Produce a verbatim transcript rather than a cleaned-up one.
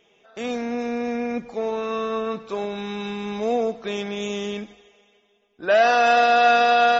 إن كنتم موقنين. لا